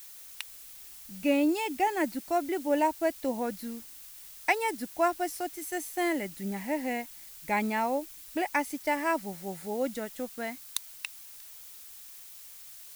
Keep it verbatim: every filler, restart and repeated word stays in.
Genye Ghana dukɔ blibo la ƒe toxɔdu. Enye dukɔa ƒe sɔti sesẽ le dunyahehe, ganyawo kple asitsaha vovovowo dzɔtsoƒe.